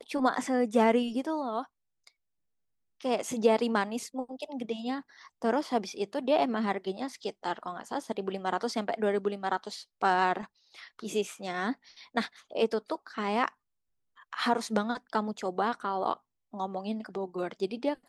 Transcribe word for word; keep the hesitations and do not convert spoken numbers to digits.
cuma sejari gitu loh. Kayak sejari manis mungkin gedenya. Terus habis itu dia emang harganya sekitar kalau nggak salah seribu lima ratus sampai dua ribu lima ratus per piecesnya. Nah, itu tuh kayak harus banget kamu coba kalau ngomongin ke Bogor. Jadi dia